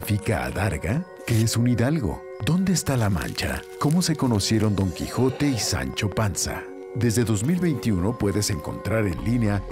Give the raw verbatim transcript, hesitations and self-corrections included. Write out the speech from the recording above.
¿Significa adarga? ¿Qué es un hidalgo? ¿Dónde está la Mancha? ¿Cómo se conocieron Don Quijote y Sancho Panza? Desde dos mil veintiuno puedes encontrar en línea